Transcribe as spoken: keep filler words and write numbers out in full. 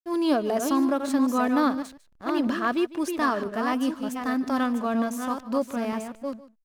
उनीहरूलाई संरक्षण गर्न अनि भावी पुस्ताहरूका लागि हस्तान्तरण गर्न सक्दो प्रयास